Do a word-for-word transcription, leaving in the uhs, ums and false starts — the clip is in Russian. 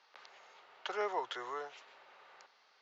тревел тв